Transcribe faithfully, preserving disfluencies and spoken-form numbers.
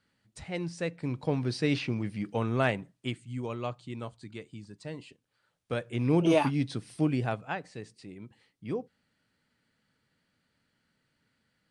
ten second conversation with you online if you are lucky enough to get his attention. But in order yeah. for you to fully have access to him, you're